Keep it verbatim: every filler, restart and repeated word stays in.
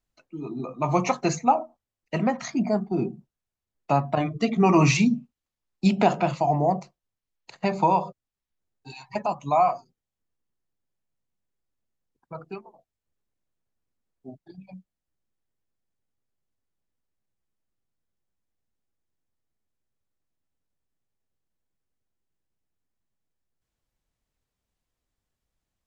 la, la voiture Tesla, elle m'intrigue un peu. T'as, t'as une technologie hyper performante, très fort. Et t'as de là, exactement.